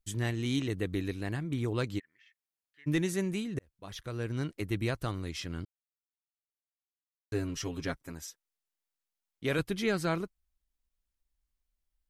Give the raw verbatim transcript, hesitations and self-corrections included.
öznelliğiyle de belirlenen bir yola girmiş, kendinizin değil de başkalarının edebiyat anlayışının sığınmış olacaktınız. Yaratıcı yazarlık